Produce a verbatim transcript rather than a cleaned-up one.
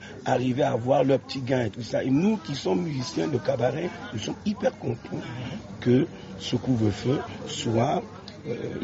arriver à avoir leur petit gain et tout ça. Et nous qui sommes musiciens de cabaret, nous sommes hyper contents que ce couvre-feu soit... Euh,